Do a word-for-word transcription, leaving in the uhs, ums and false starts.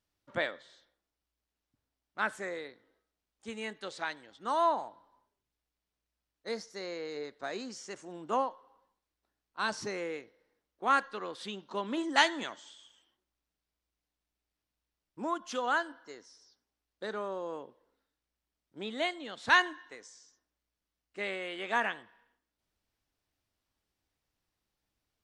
europeos, hace quinientos años. No, este país se fundó hace cuatro o cinco mil años, mucho antes, pero milenios antes que llegaran